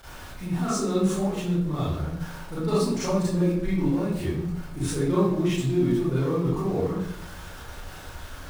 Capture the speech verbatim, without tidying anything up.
He has an unfortunate manner and doesn't try to make people like him if they don't wish to do it of their own accord.